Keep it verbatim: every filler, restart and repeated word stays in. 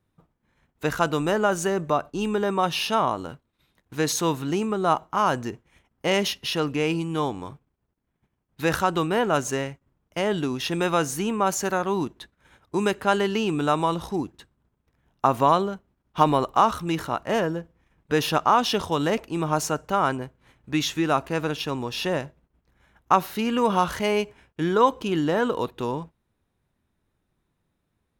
וכדומה לזה באים למשל, וסובלים לעד אש של גיהינום. וכדומה לזה אלו שמבזים מסררות ומקללים למלכות. אבל המלאך מיכאל, בשעה שחולק עם השטן בשביל הקבר של משה, אפילו אחי לא קילל אותו,